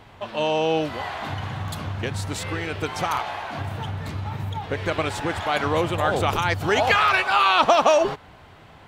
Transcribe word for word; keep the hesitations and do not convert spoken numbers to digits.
Uh-oh. Gets the screen at the top. Picked up on a switch by DeRozan. Arcs oh. a high three. Oh. Got it! Oh!